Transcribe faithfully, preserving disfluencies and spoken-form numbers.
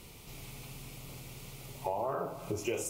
R is just